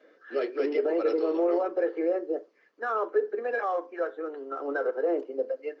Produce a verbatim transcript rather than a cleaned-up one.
No hay, no hay tiempo para todo, muy ¿no? buen presidente. No, primero quiero hacer una, una referencia, Independiente